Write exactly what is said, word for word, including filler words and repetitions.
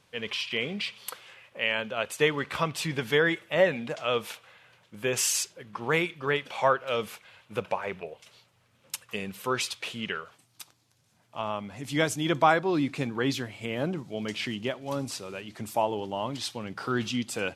in exchange. And uh, today we come to the very end of this great, great part of the Bible in First Peter. Um, if you guys need a Bible, you can raise your hand. We'll make sure you get one so that you can follow along. Just want to encourage you to